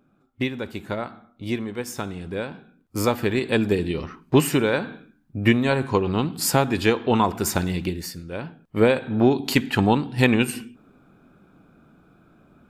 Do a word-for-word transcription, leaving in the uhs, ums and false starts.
bir dakika yirmi beş saniyede zaferi elde ediyor. Bu süre dünya rekorunun sadece on altı saniye gerisinde ve bu Kiptum'un henüz